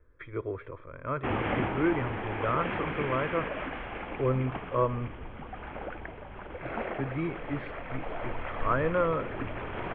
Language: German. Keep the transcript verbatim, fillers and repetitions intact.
viele Rohstoffe. Ja? Die haben viel Öl, die haben viel Gas und so weiter. Und ähm, für die ist die Ukraine